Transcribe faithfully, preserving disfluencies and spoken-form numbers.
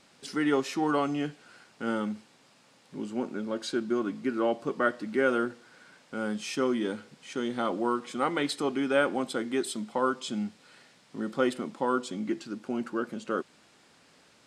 this video short on you. Um, I was wanting to, like I said, be able to get it all put back together uh, and show you show you how it works. And I may still do that once I get some parts and replacement parts and get to the point where I can start